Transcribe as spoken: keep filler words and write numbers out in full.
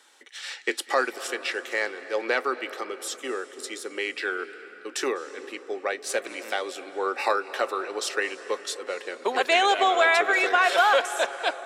It's part of the Fincher canon. They'll never become obscure because he's a major auteur, and people write seventy thousand word hardcover illustrated books about him. Available wherever you buy books.